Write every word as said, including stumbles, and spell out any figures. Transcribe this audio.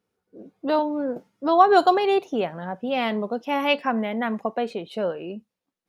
เบล เบลว่าเบลก็ไม่ได้เถียงนะคะพี่แอน เบลก็แค่ให้คำแนะนำเขาไปเฉย ๆ